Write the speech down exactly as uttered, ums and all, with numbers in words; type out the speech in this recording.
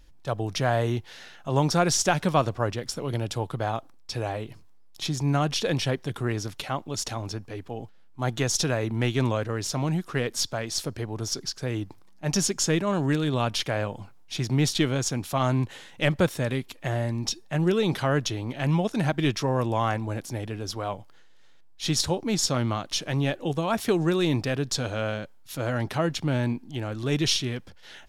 Double J, alongside a stack of other projects that we're going to talk about today. She's nudged and shaped the careers of countless talented people. My guest today, Megan Loader, is someone who creates space for people to succeed, and to succeed on a really large scale. She's mischievous and fun, empathetic and, and really encouraging, and more than happy to draw a line when it's needed as well. She's taught me so much, and yet although I feel really indebted to her for her encouragement, you know, leadership,